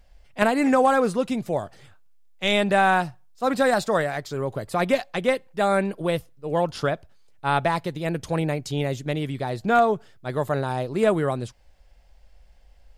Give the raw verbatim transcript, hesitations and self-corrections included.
And I didn't know what I was looking for. And uh, so let me tell you that story actually real quick. So I get I get done with the world trip uh, back at the end of twenty nineteen. As many of you guys know, my girlfriend and I, Leah, we were on this